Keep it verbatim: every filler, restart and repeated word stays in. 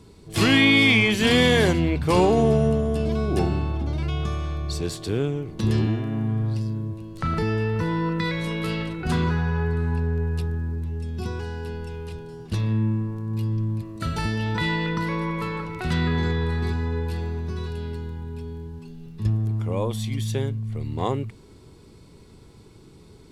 Freezing cold, Sister Rose. The cross you sent from Montreal